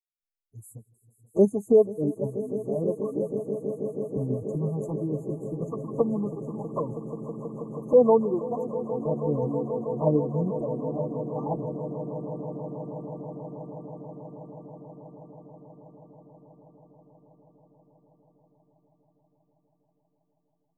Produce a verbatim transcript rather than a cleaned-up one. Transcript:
Ese es el, el, el verdadero problema. Cuando las personas han salido de si nosotros somos nuestros hijos, ustedes lo único que hacen es a dormir, a